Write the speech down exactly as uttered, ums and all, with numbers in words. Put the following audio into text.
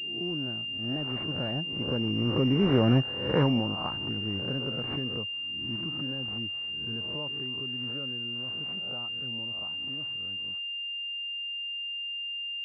un mezzo su tre di quelli in condivisione è un monopattino, quindi il trenta per cento di tutti i mezzi delle flotte in condivisione nelle nostre città è un monopattino, sicuramente